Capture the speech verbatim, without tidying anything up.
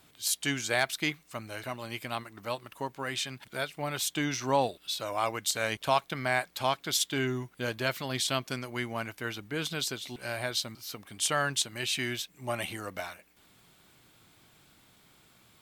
Stu Zapsky from the Cumberland Economic Development Corporation. That's one of Stu's roles. So I would say talk to Matt, talk to Stu. Uh, definitely something that we want. If there's a business that uh, has some, some concerns, some issues, want to hear about it.